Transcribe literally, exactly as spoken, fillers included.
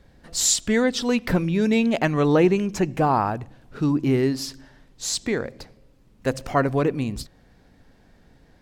spiritually communing and relating to God who is spirit. That's part of what it means.